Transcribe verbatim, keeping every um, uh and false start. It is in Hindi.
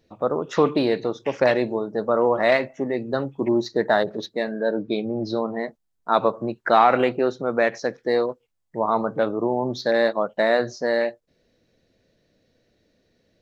पर वो छोटी है तो उसको फेरी बोलते हैं, पर वो है एक्चुअली एकदम क्रूज के टाइप। उसके अंदर गेमिंग जोन है, आप अपनी कार लेके उसमें बैठ सकते हो। वहाँ मतलब रूम्स है, होटल्स है।